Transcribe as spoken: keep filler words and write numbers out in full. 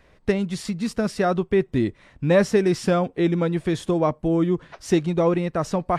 tem de se distanciar do P T. Nessa eleição, ele manifestou o apoio seguindo a orientação partidária